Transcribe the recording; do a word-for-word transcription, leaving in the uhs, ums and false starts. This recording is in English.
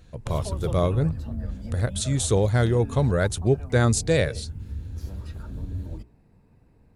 A part of the bargain? Perhaps you saw how your comrades walked downstairs.